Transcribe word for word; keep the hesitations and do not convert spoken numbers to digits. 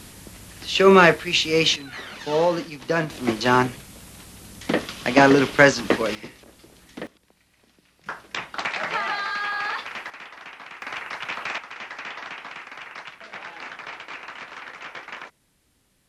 To show my appreciation for all that you've done for me, John, I got a little present for you.